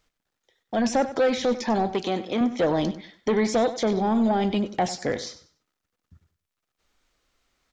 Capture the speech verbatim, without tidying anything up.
When a subglacial tunnel began infilling, the results are long winding eskers.